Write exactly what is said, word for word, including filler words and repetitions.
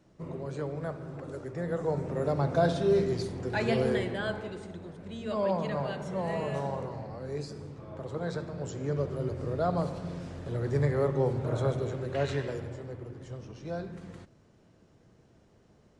Como decía, una, lo que tiene que ver con programa calle es... ¿Hay alguna de... edad que lo circunscriba? No, ¿Cualquiera no, puede acceder? No, no, no. Es personas que ya estamos siguiendo a través de los programas. En lo que tiene que ver con personas en situación de calle, es la Dirección de Protección Social.